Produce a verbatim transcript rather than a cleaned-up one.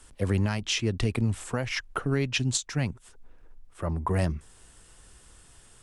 Every night she had taken fresh courage and strength from Grimm.